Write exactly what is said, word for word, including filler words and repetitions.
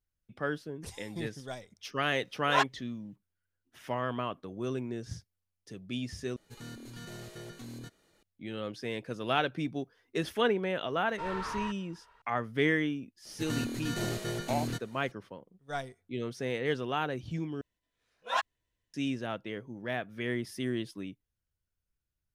person and just right. trying trying to farm out the willingness to be silly. You know what I'm saying? Because a lot of people, it's funny, man. A lot of M Cs are very silly people off the microphone. Right. You know what I'm saying? There's a lot of humor M Cs out there who rap very seriously